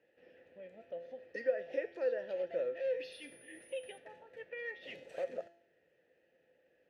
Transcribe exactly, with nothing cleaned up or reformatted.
Wait, what the fuck? You got hit by the helicopter. Parachute! He killed my fucking parachute! I'm not